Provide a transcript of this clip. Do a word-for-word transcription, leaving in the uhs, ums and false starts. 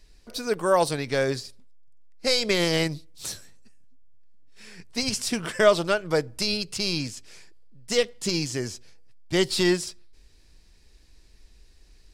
Up to the girls and he goes, hey, man, these two girls are nothing but D Ts, dick teases, bitches.